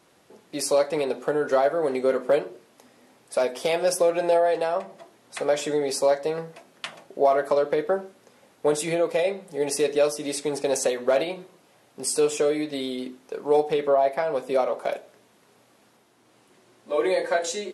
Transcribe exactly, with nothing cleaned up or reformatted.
be selecting in the printer driver when you go to print. So I have canvas loaded in there right now. So I'm actually going to be selecting watercolor paper. Once you hit OK, you're going to see that the L C D screen is going to say ready and still show you the, the roll paper icon with the auto cut. Loading a cut sheet